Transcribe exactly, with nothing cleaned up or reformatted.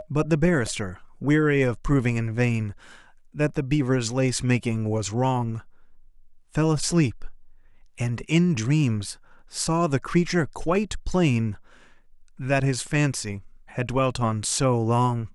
But the barrister, weary of proving in vain that the beaver's lace-making was wrong, fell asleep, and in dreams saw the creature quite plain that his fancy had dwelt on so long.